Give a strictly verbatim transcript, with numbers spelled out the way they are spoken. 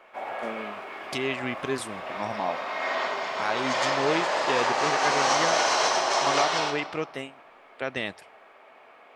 com queijo e presunto, normal. Aí de noite, é, depois da academia, mandava um whey protein pra dentro.